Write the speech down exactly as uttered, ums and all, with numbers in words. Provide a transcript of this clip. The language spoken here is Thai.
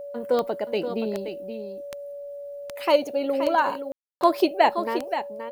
ทำตัวปกติดีใครจะไปรู้ล่ะเขาคิดแบบนั้น